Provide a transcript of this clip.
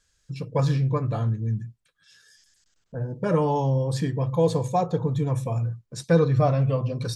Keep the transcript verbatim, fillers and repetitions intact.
Ho quasi cinquanta anni, quindi. Eh, però sì, qualcosa ho fatto e continuo a fare. Spero di fare anche oggi, anche